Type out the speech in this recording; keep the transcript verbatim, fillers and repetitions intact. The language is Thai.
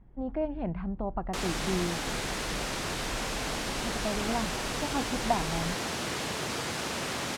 นี่ก็ยังเห็นทำตัวปกติดีจะไปรู้ล่ะว่าเขาคิดแบบนั้น